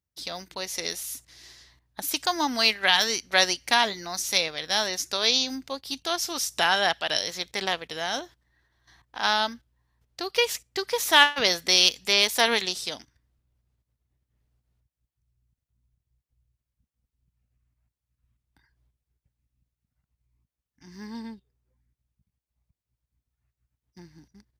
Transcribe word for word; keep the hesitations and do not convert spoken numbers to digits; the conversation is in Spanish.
religión, pues es así como muy radi- radical, no sé, ¿verdad? Estoy un poquito asustada, para decirte la verdad. Am, ¿tú qué, tú qué sabes de, de esa religión? Ujú, ujú.